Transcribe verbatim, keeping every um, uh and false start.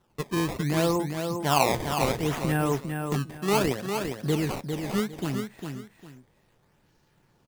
There is no, no, no, there is no, no employer that is, that is seeking